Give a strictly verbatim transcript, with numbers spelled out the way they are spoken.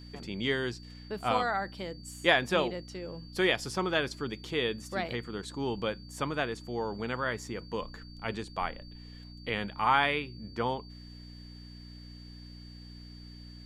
fifteen years. Before um, our kids yeah, and so, needed to. So, yeah, so some of that is for the kids to right. pay for their school, but some of that is for whenever I see a book, I just buy it. And I don't...